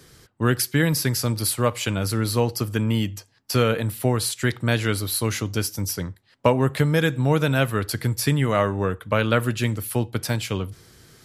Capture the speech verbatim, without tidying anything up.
We're experiencing some disruption as a result of the need to enforce strict measures of social distancing, but we're committed more than ever to continue our work by leveraging the full potential of